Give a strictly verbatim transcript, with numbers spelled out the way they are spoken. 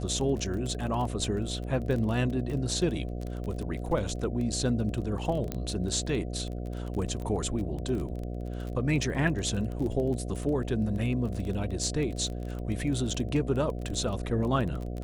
The soldiers and officers have been landed in the city with the request that we send them to their homes in the States, which of course we will do. But Major Anderson, who holds the fort in the name of the United States, refuses to give it up to South Carolina.